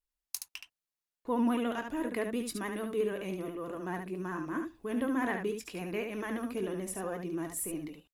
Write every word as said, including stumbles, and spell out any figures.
Kuom welo apar gabich mane obiro e nyoluoro margi mama, wendo mar abich kende ema nokelo ne Zawadi mar sende.